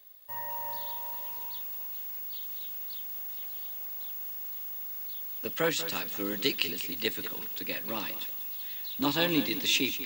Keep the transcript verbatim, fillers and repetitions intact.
The prototypes were ridiculously difficult to get right. Not only did the sheep